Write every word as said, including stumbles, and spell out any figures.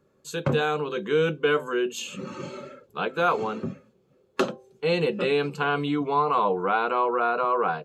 Sit down with a good beverage, like that one, any damn time you want. All right, all right, all right.